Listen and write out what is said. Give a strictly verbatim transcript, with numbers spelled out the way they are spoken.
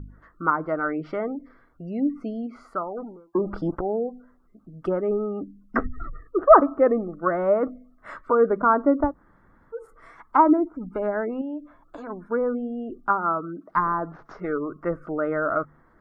my generation, you see so many people getting like getting red for the content that and it's very it really um adds to this layer of